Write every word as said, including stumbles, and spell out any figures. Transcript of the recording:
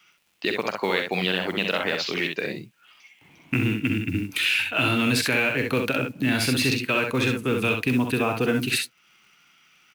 jako takový je poměrně hodně drahý a složitý. Mm-hmm. No dneska jako ta, já jsem si říkal, jako, že velkým motivátorem těch